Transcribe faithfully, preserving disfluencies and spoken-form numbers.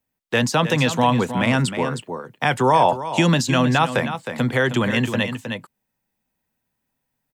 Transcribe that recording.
then something, then something is wrong is with wrong man's, man's word. word. After all, After all humans, humans know nothing, know nothing compared to an infinite, infinite